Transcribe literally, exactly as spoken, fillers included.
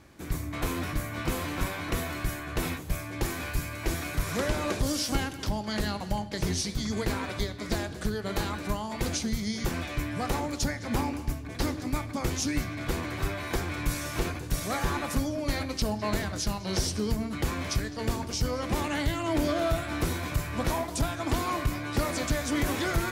Well, the bushman coming and a monkey he see. We gotta get to that critter down from the tree. We're gonna take him home, cook him up a tree. Well, the fool in the jungle and it's understood. Take a lump of sugar, put a hand on wood. We're gonna take him home, cause it tastes real good.